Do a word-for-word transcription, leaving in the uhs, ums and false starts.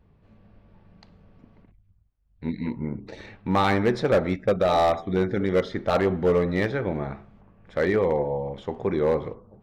Mm, mm, mm. Ma invece la vita da studente universitario bolognese com'è? Cioè io sono curioso.